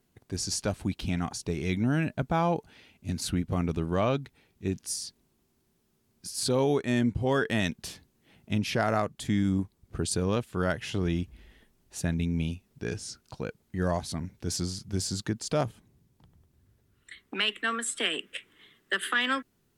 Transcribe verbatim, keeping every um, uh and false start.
This is stuff we cannot stay ignorant about and sweep under the rug. It's so important. And shout out to Priscilla for actually sending me this clip. You're awesome. This is this is good stuff. Make no mistake, the final